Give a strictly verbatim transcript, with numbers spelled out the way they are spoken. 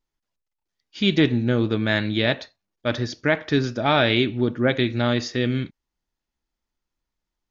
He didn't know the man yet, but his practiced eye would recognize him.